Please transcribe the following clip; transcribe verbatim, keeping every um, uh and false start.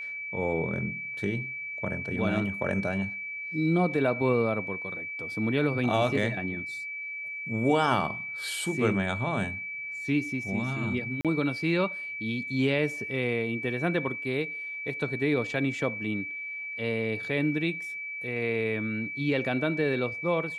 O, en- sí, cuarenta y un años, Bueno, cuarenta años. no te la puedo dar por correcto. Se murió a los Ah, ok. veintisiete años. Wow, súper Sí, mega joven. sí, sí, sí, sí. Y es Wow. muy conocido y, y es eh, interesante porque estos que te digo, Janis Joplin, eh, Hendrix eh, y el cantante de los Doors,